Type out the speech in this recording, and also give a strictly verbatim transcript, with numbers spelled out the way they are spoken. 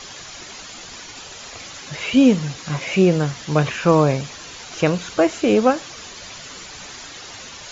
Афина, Афина, большое, чем спасибо?